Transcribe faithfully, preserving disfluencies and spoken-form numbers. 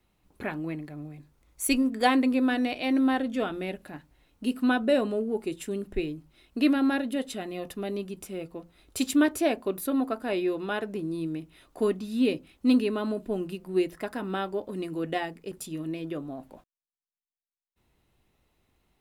prang'wen gang'wen. Sigand ngimane en mar Jo-Amerka. Gik mabeyo mowuok e chuny piny. Ngima mar jochan e ot manigi teko. Tich matek kod somo kaka yo mar dhi nyime. Kod yie ni ngima mopong' gi gweth kaka mago onego dag e tiyo ne jomoko.